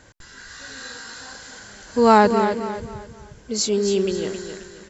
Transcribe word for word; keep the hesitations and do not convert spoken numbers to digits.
ладно извини меня